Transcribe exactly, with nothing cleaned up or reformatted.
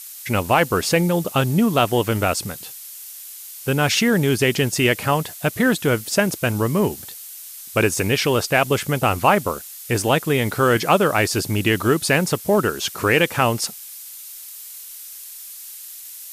of Viber signaled a new level of investment. The Nashir news agency account appears to have since been removed, but its initial establishment on Viber is likely to encourage other ISIS media groups and supporters create accounts